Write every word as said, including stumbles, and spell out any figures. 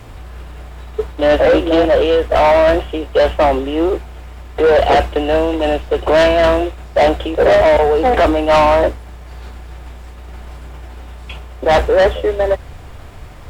Miss Adriana is on. She's just on mute. Good afternoon, Minister Graham. Thank you for always coming on. God bless you, Minister.